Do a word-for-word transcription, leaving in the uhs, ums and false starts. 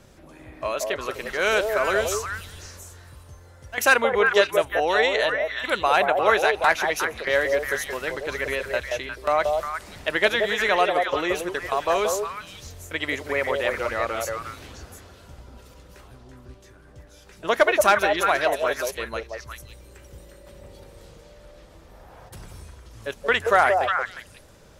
Oh, this game is looking good, fellas. Next item we would get Navori, and keep in mind, Navori actually makes it very good for splitting because you're going to get that chain proc. And because you're using a lot of abilities with your combos, it's going to give you way more damage on your autos. And look how many times I use my Halo Blaze this game, like... It's pretty cracked. Like,